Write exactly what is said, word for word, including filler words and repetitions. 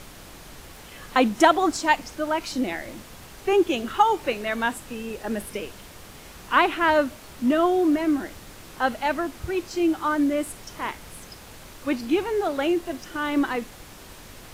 I double-checked the lectionary, thinking, hoping there must be a mistake. I have no memory of ever preaching on this text, which, given the length of time I've